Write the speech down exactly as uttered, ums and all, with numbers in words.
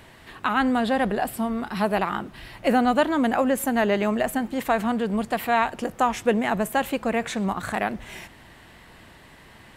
عن ما جرى بالأسهم هذا العام. إذا نظرنا من أول السنة لليوم الإس أند بي خمسمئة مرتفع ثلاثة عشر بالمئة، بس صار في كوركشن مؤخرا.